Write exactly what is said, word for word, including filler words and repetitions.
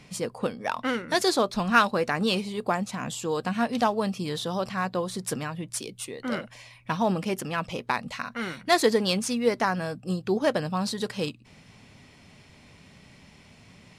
一些困扰。嗯，那这时候从他的回答你也是去观察说当他遇到问题的时候他都是怎么样去解决的、嗯、然后我们可以怎么样陪伴他。嗯，那随着年纪越大呢，你读绘本的方式就可以